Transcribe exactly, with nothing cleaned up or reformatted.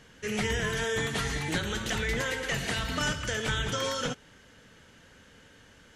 நம்ம தமிழ்நாட்டை காப்பாத்த நாடோறும்